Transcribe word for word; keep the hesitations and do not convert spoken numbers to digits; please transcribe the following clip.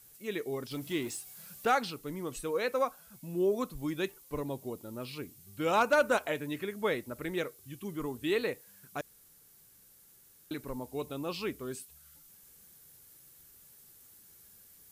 или Origin Case. Также, помимо всего этого, могут выдать промокод на ножи. Да-да-да, это не кликбейт. Например, ютуберу Вели промокод на ножи, то есть